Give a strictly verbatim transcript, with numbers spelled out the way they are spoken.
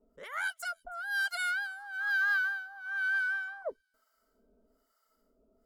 It's a party!